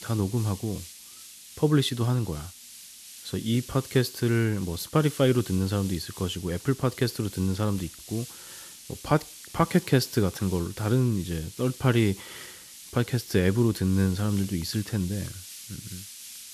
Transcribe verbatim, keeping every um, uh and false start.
다 녹음하고 퍼블리시도 하는 거야. 그래서 이 팟캐스트를 뭐 스파티파이로 듣는 사람도 있을 것이고 애플 팟캐스트로 듣는 사람도 있고 뭐 팟, 파켓캐스트 같은 걸로 다른 이제 썰파리 팟캐스트 앱으로 듣는 사람들도 있을 텐데 음,